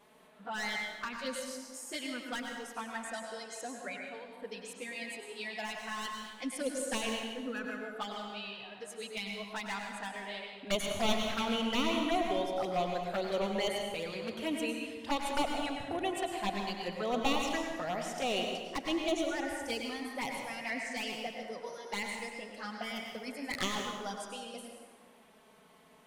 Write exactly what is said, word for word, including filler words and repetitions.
But I just sit and reflect and just find myself feeling so grateful for the experience of the year that I've had, and so excited for whoever will follow me uh, this weekend. We'll find out on Saturday. Miss Clark County Naya Nobles, along with her little miss Bailey McKenzie, talks about the importance of having a Goodwill ambassador for our state. I think there's a lot of stigmas that surround our state that the Goodwill ambassador can combat. The reason that I would love to be Miss